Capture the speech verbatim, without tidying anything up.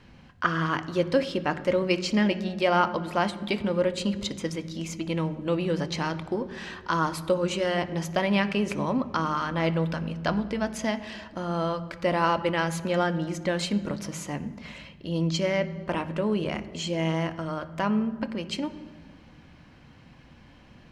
A je to chyba, kterou většina lidí dělá, obzvlášť u těch novoročních předsevzetí s vidinou nového začátku a z toho, že nastane nějaký zlom a najednou tam je ta motivace, která by nás měla nést dalším procesem. Jenže pravdou je, že tam pak většinu